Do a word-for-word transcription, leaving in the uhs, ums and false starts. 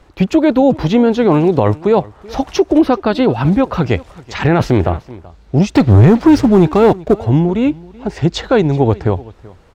뒤쪽에도 부지 면적이 어느 정도 넓고요. 석축 공사까지 완벽하게 잘 해놨습니다. 우리 주택 외부에서 보니까요, 그 건물이 한 세 채가 있는 것 같아요.